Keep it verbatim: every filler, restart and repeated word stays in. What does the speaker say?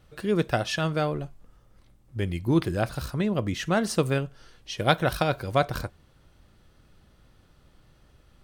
הקריב את האשם והעולה. בניגוד לדעת חכמים, רבי ישמעאל סובר שרק לאחר הקרבת החטאת